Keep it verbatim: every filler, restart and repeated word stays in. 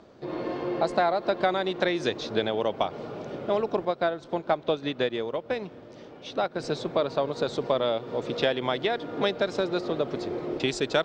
Asta arată ca în anii treizeci din Europa. E un lucru pe care îl spun cam toți liderii europeni și dacă se supără sau nu se supără oficialii maghiari, mă interesează destul de puțin. Ei se ceartă